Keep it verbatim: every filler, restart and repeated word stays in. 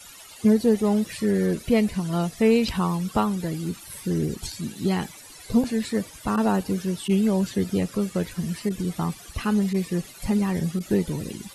而最终是变成了非常棒的一次体验。同时是爸爸就是巡游世界各个城市地方，他们这是参加人数最多的一次。